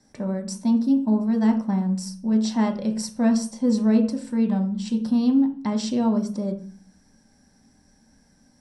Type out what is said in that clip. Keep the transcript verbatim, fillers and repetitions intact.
Afterwards, thinking over that glance, which had expressed his right to freedom, she came, as she always did,